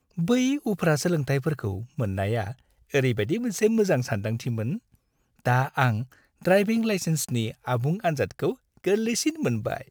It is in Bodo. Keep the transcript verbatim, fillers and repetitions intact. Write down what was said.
बै उफ्रा सोलोंथायफोरखौ मोन्नाया ओरैबायदि मोनसे मोजां सानदांथिमोन! दा आं ड्राइभिं लाइसेन्सनि आबुं आनजादखौ गोरलैसिन मोनबाय।